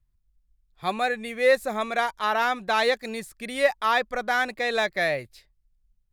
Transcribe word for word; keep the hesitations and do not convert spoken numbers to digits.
हमर निवेश हमरा आरामदायक निष्क्रिय आय प्रदान कयलक अछि।